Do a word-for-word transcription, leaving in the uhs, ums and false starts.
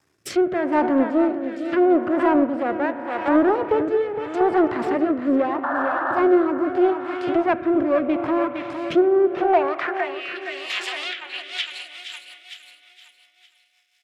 सिन्था जादों दि आंनि गोजाम बिजाबा ओरैबायदि मोजां थासारियाव गैया। जानो हागौ दि बिजाब फानग्राया बेखौ फिन फाननायनि थाखाय